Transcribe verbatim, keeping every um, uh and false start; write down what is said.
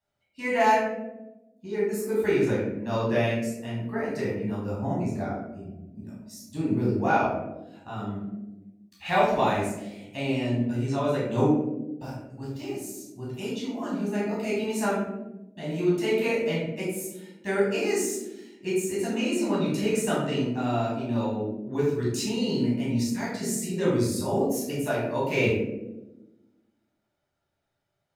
Here, Dad. Here, this is good for you. He's like, no, thanks. And granted, you know, the homie's got, he, you know, he's doing really well, um, health wise. And, but he's always like, nope. But with this, with A G one, he was like, okay, give me some. And he would take it. And it's, there is, it's, it's amazing when you take something, uh, you know, with routine and you start to see the results. It's like, okay,